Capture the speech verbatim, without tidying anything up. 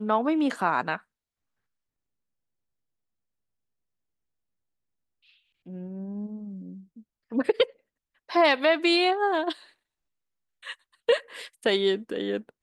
น้องไม่มีขานะอืมแผ่แม่เบี้ยใจเย็นใจเย็น